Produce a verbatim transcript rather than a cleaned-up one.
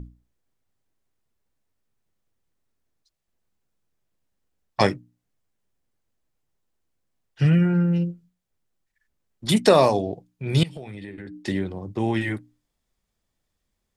はい。うーん。ギターをにほん入れるっていうのはどういう